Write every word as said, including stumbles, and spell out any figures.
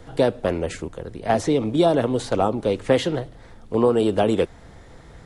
Cap पहनना शुरू कर दी। ऐसे अंबिया अलैहिमुस्सलाम का एक फैशन है, उन्होंने ये दाढ़ी रखी।